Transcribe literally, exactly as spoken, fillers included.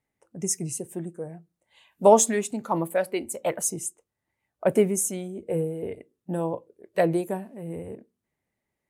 Og det skal de selvfølgelig gøre. Vores løsning kommer først ind til allersidst. Og det vil sige, øh, når der ligger øh,